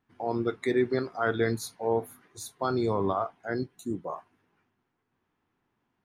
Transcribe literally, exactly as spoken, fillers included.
on the Caribbean islands of Hispaniola and Cuba.